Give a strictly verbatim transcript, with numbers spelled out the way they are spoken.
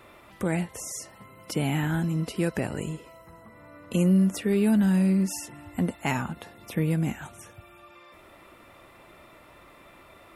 breaths down into your belly, in through your nose and out through your mouth.